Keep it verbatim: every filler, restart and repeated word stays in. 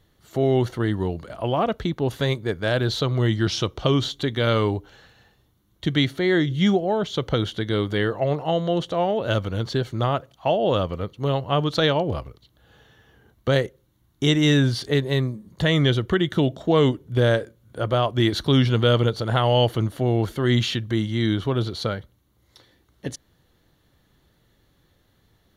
four oh three rule. A lot of people think that that is somewhere you're supposed to go. To be fair, you are supposed to go there on almost all evidence, if not all evidence. Well, I would say all evidence. But it is, and, and Tane, there's a pretty cool quote that about the exclusion of evidence and how often four oh three should be used. What does it say?